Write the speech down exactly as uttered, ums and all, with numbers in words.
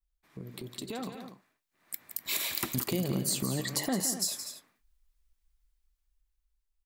We're good to go. Okay, let's write a test.